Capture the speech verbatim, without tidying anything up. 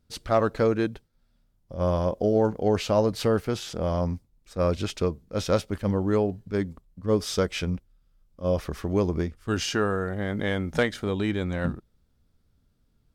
It's powder-coated uh, or or solid surface. Um, so just a, that's, that's become a real big growth section uh, for, for Willoughby. For sure, and, and thanks for the lead in there.